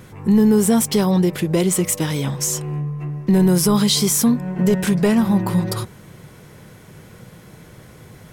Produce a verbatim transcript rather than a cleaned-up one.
nous nous inspirons des plus belles expériences. Nous nous enrichissons des plus belles rencontres.